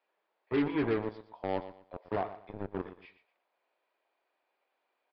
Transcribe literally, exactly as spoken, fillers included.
Heavy rains caused a flood in the village.